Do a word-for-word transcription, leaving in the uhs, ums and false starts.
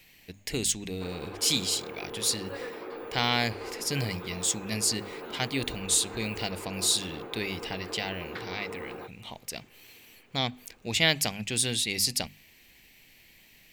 特殊的气息吧，就是他真的很严肃，但是他又同时会用他的方式对他的家人、他爱的人很好，这样。那我现在长就是也是长。